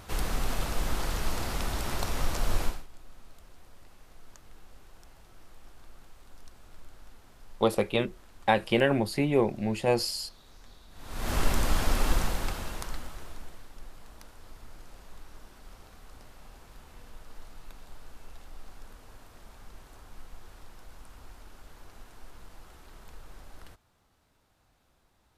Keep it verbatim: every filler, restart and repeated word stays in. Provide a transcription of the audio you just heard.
Pues aquí en, aquí en Hermosillo, muchas,